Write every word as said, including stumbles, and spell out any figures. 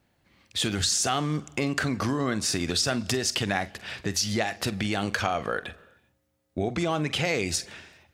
So there's some incongruency, there's some disconnect that's yet to be uncovered. We'll be on the case.